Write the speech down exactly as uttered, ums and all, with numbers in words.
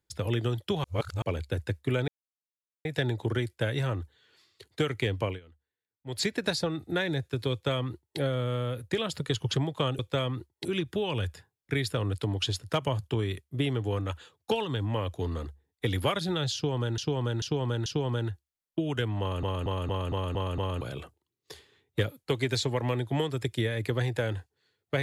Sitä oli noin tuhat kappaletta, että kyllä niitä niin kuin riittää ihan törkeän paljon. Mutta sitten tässä on näin, että tuota, ö, tilastokeskuksen mukaan tuota, yli puolet riistaonnettomuuksista tapahtui viime vuonna kolmen maakunnan, eli Varsinais-Suomen, Suomen, Suomen, Suomen, Uudenmaan, maan, maan, maan, maan, maan, maan, maan. Ja toki tässä on varmaan niin kuin monta tekijää, eikä vähintään